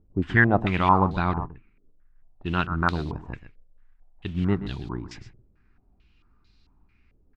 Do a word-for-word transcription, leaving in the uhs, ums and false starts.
We care nothing at all about it. Do not meddle with it. Admit no reason.